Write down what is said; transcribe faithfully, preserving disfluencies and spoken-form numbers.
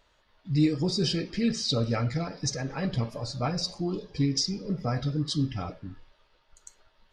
Die russische Pilz-Soljanka ist ein Eintopf aus Weißkohl, Pilzen und weiteren Zutaten.